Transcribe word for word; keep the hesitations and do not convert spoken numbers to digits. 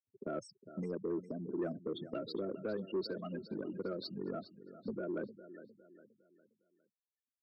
nya bootcamp-varianter och sådär. Så där, där introducerar man en hel drös nya modeller.